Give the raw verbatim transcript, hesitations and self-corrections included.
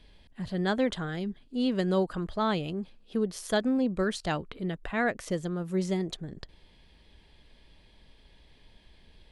At another time, even though complying, he would suddenly burst out in a paroxysm of resentment.